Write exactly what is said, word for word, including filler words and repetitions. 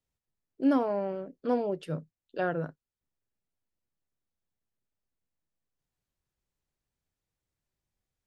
No, no mucho, la verdad.